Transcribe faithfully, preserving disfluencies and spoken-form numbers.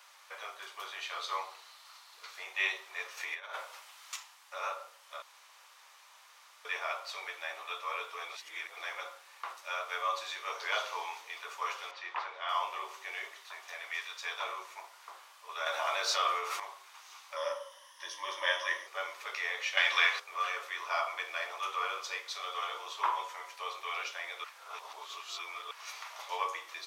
Então, depois em chanson, finde nicht fair, die Heizung mit neunhundert Euro teuren nehmen, weil wenn Sie es überhört haben in der Vorstandssitzung, ein Anruf genügt, Sie können jederzeit anrufen oder ein Hannes anrufen. Das muss man eigentlich beim Vergleich einleuchten, weil wir viel haben mit neunhundert Euro und sechshundert Euro, wo so und fünftausend Euro steigen. Aber bitte.